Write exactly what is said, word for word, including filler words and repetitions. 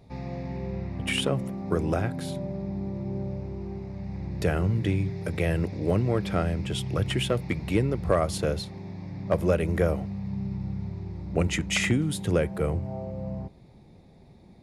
Let yourself relax. Down deep. Again, one more time. Just let yourself begin the process of letting go. Once you choose to let go,